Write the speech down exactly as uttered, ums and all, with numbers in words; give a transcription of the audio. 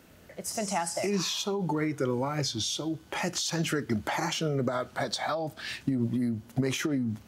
It's fantastic. It is so great that Elias is so pet-centric and passionate about pets' health. You, you make sure you